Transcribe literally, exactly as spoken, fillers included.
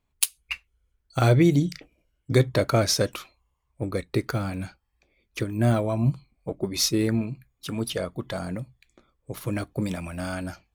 Abiri gattako asatu ogatteko ana, kyonna awamu okubiseemu kimu kyakutaano ofuna kkumi na munaana.